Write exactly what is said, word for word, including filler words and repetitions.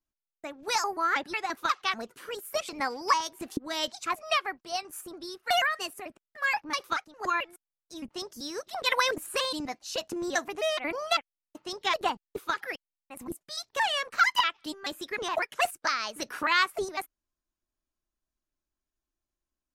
I will wipe the fuck out with precision the legs of which has never been seen before on this earth. Mark my fucking words. You think you can get away with saying that shit to me over the internet? I think I get fuckery. As we speak, I am contacting my secret network of spies across the U S